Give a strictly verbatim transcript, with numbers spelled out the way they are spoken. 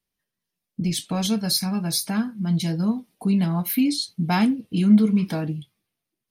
Disposa de sala d'estar, menjador, cuina office, bany i un dormitori.